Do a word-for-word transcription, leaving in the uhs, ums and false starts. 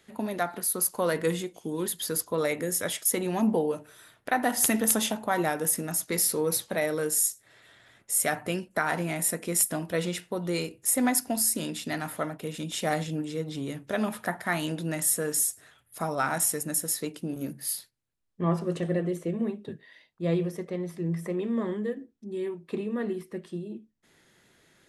recomendar para suas colegas de curso, para seus colegas, acho que seria uma boa, para dar sempre essa chacoalhada assim nas pessoas, para elas se atentarem a essa questão, para a gente poder ser mais consciente, né, na forma que a gente age no dia a dia, para não ficar caindo nessas falácias, nessas fake news. Nossa, eu vou te agradecer muito. E aí você tendo esse link, você me manda e eu crio uma lista aqui